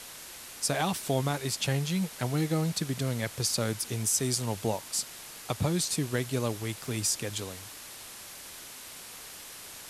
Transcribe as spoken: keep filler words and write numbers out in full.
So our format is changing, and we're going to be doing episodes in seasonal blocks, opposed to regular weekly scheduling.